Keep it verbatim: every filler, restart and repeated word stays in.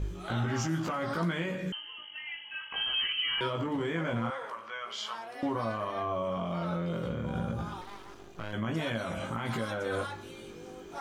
Un risulta anche a me. La dovevano, pure in maniera anche